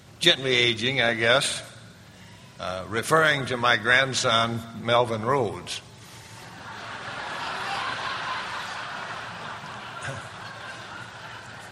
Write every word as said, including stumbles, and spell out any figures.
gently aging, I guess, uh, referring to my grandson, Melvin Rhodes.